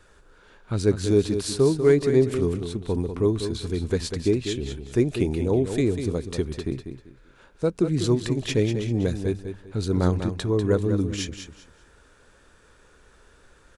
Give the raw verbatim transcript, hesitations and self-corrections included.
has exerted so great an influence upon the process of investigation and thinking in all fields of activity, that the resulting change in method has amounted to a revolution.